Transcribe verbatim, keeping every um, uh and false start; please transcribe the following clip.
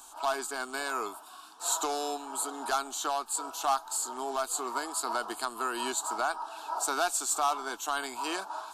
players down there of storms and gunshots and trucks and all that sort of thing, so they become very used to that. So that's the start of their training here.